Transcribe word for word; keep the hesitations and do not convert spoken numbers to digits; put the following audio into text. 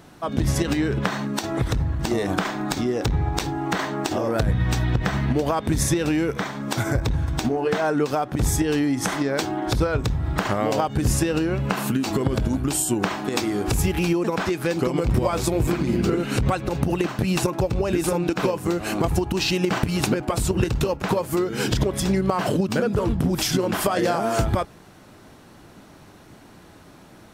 Ah mais sérieux. Yeah, yeah. Alright. Mon rap est sérieux. Montréal, le rap est sérieux ici, hein. Seul. Ah. Mon rap est sérieux. Flip comme un double saut. Sirio dans tes veines comme, comme un poison venimeux. Pas le temps pour les bises, encore moins les undercover. Ma photo chez les bises, mais pas sur les top covers. Je continue ma route, même dans le bout, je suis on fire. Pas